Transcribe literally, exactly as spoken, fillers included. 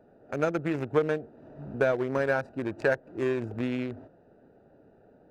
Another piece of equipment that we might ask you to check is the